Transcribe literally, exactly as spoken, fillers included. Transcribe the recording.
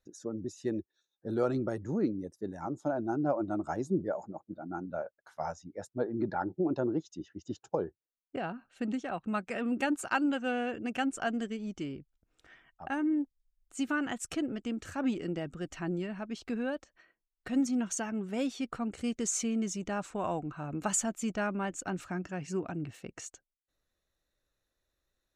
Das ist so ein bisschen Learning by Doing jetzt. Wir lernen voneinander und dann reisen wir auch noch miteinander quasi. Erstmal in Gedanken und dann richtig, richtig toll. Ja, finde ich auch. Mal eine ganz andere, eine ganz andere Idee. Ähm, Sie waren als Kind mit dem Trabi in der Bretagne, habe ich gehört. Können Sie noch sagen, welche konkrete Szene Sie da vor Augen haben? Was hat Sie damals an Frankreich so angefixt?